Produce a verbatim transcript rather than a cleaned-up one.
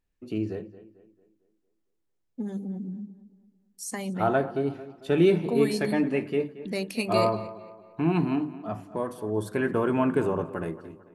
चीज है। हम्म। सही में। हालांकि चलिए एक कोई सेकंड नहीं, देखिए। देखेंगे। हम्म हम्म ऑफ कोर्स वो उसके लिए डोरेमोन की जरूरत पड़ेगी।